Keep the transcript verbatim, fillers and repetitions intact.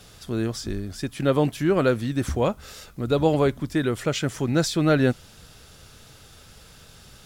D'ailleurs, c'est, c'est une aventure, la vie, des fois. Mais d'abord, on va écouter le Flash Info national et